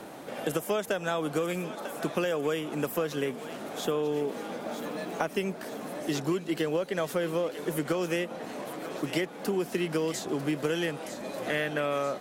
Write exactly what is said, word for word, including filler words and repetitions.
It's the first time now we're going to play away in the first leg. So I think it's good. It can work in our favor. If we go there, we get two or three goals, it will be brilliant. And uh,